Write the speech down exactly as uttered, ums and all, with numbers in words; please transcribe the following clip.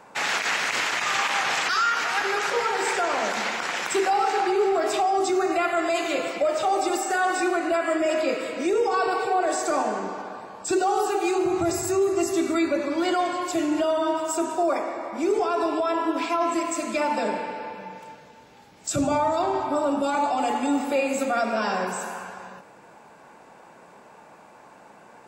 I am the cornerstone. To those of you who were told you would never make it, or told yourselves you would never make it, you are the cornerstone. To those of you who pursued this degree with little to no support, you are the one who held it together. Tomorrow, we'll embark on a new phase of our lives.